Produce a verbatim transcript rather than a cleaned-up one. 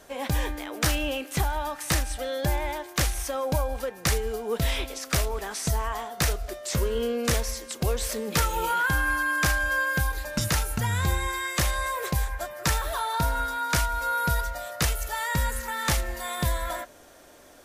Now we ain't talked since we left, it's so overdue. It's cold outside, but between us it's worse than here.